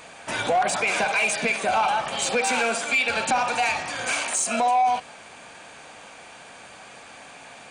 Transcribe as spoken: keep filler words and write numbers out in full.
Bar spin to ice pick to up. Switching those feet on the top of that small